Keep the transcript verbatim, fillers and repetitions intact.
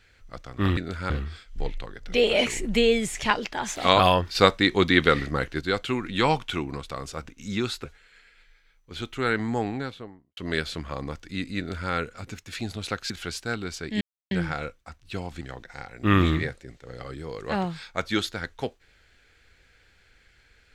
att han mm. i den här mm. våldtaget. Det är, det är iskallt alltså. Ja, ja. Så att det, och det är väldigt märkligt. Jag tror, jag tror någonstans att just det, och så tror jag det är många som, som är som han, att i, i den här, att det, det finns någon slags tillfredsställelse mm. i det här att jag vill jag är, mm. ni vet inte vad jag gör. Och ja. att, att just det här kopp